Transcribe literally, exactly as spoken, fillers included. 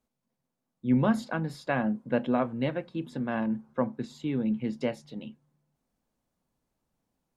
You must understand that love never keeps a man from pursuing his destiny.